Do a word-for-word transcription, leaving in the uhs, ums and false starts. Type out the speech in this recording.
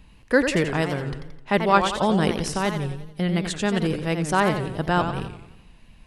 Gertrude, I learned, had watched all night beside me, in an extremity of anxiety about me.